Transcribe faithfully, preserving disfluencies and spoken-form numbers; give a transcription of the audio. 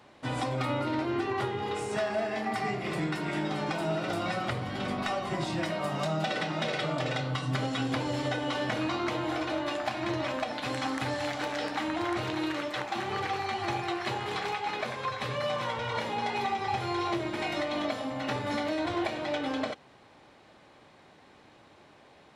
Sen beni dünyada ateşe